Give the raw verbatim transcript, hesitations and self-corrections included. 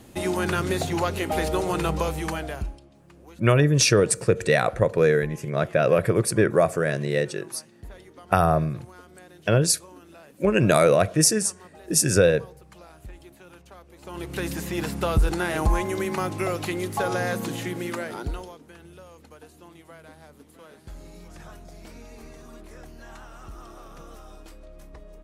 Not even sure it's clipped out properly or anything like that. Like, it looks a bit rough around the edges. Um, and I just want to know, like, this is this is a only place to see the stars at night. And when you meet my girl, can you tell her ass to treat me right? I know I've been loved, but it's only right I have it twice.